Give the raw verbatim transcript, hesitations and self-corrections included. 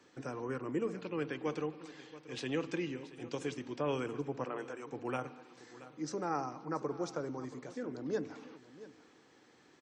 del Gobierno. En mil novecientos noventa y cuatro, el señor Trillo, entonces diputado del Grupo Parlamentario Popular, hizo una, una propuesta de modificación, una enmienda.